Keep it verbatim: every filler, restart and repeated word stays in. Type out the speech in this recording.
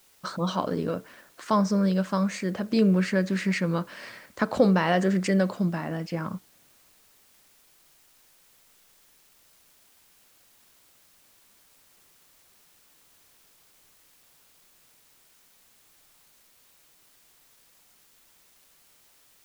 很好的一个放松的一个方式，它并不是就是什么，它空白了就是真的空白了这样。